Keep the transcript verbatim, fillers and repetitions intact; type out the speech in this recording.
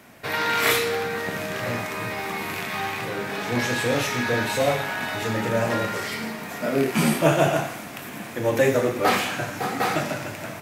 Bon, je suis là, je suis comme ça, et j'ai mes caméras dans ma poche. Ah oui. Et mon texte dans l'autre poche.